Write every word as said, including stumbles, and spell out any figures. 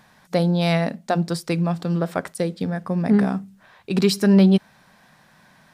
Stejně tam to stigma v tomhle fakt cítím jako mega. Hmm. I když to není